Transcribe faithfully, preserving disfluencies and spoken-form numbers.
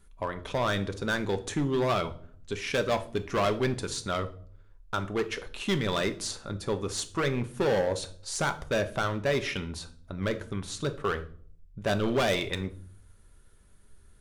are inclined at an angle too low to shed off the dry winter snow, and which accumulates until the spring thaws sap their foundations and make them slippery, then away in